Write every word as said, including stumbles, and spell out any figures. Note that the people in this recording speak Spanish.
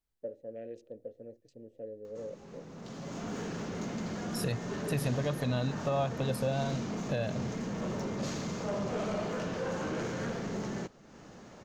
personales con personas que son usuarios de drogas, pues. Sí, sí, siento que al final todo esto ya sean